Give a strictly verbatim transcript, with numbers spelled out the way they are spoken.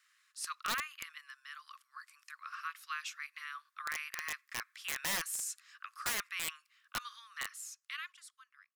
So I am in the middle of working through a hot flash right now, alright? I have got P M S, I'm cramping, I'm a whole mess, and I'm just wondering,